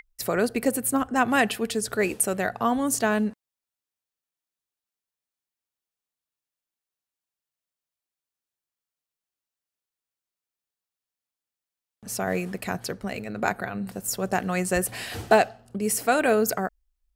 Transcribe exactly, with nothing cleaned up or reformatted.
photos because it's not that much, which is great. So they're almost done. Sorry, the cats are playing in the background. That's what that noise is. But these photos are